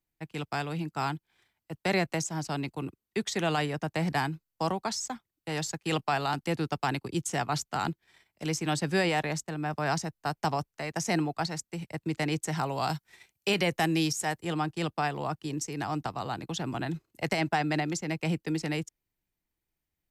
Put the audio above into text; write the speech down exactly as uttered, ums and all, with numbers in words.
kilpailuihinkaan. Et periaatteessahan se on niin kuin yksilölaji, jota tehdään porukassa ja jossa kilpaillaan tietyllä tapaa niin kuin itseä vastaan. Eli siinä on se vyöjärjestelmä ja voi asettaa tavoitteita sen mukaisesti, että miten itse haluaa edetä niissä, että ilman kilpailuakin siinä on tavallaan niin kuin semmoinen eteenpäin menemisen ja kehittymisen itse.